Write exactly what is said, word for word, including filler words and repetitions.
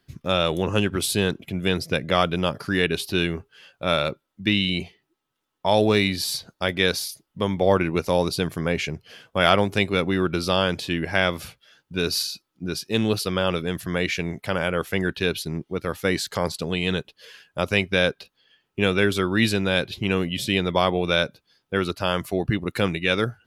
uh, one hundred percent convinced that God did not create us to uh, be always, I guess, bombarded with all this information. Like, I don't think that we were designed to have this this endless amount of information kind of at our fingertips and with our face constantly in it. I think that, you know, there's a reason that, you know, you see in the Bible that there was a time for people to come together